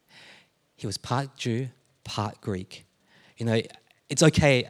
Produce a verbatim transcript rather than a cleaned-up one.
He was part Jew, part Greek. You know, it's okay